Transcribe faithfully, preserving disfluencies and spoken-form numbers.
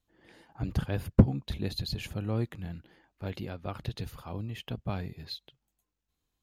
Am Treffpunkt lässt er sich verleugnen, weil die erwartete Frau nicht dabei ist.